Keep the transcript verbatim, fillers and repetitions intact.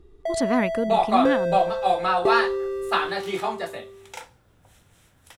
What a very good looking man บอกมาออกมาว่าสามนาทีห้องจะเสร็จ